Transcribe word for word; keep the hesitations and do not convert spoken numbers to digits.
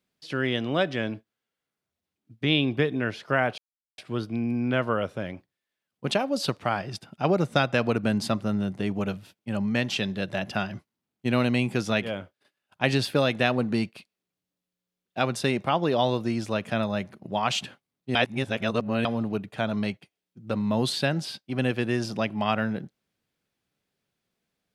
history and legend, being bitten or scratched was never a thing. Which I was surprised. I would have thought that would have been something that they would have, you know, mentioned at that time. You know what I mean? Because like, yeah. I just feel like that would be, I would say probably all of these like kind of like washed. You know, I guess like that one would kind of make the most sense, even if it is like modern.